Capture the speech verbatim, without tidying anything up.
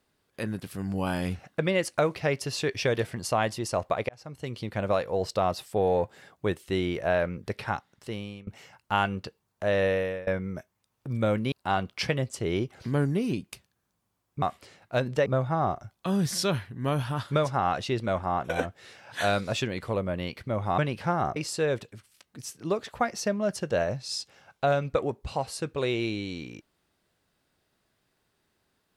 in a different way. I mean, it's okay to show different sides of yourself, but I guess I'm thinking kind of like All Stars four with the um, the cat theme and um, Monique and Trinity. Monique? Uh, they, Mohart. Oh, sorry, Mohart. Mohart. She is Mohart now. um, I shouldn't really call her Monique. Mohart. Monique Hart. They served, it looks quite similar to this, um, but would possibly...